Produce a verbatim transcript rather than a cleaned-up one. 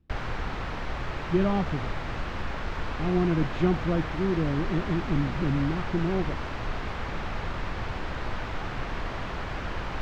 Get off of it. I wanted to jump right through there and, and, and, and knock him over.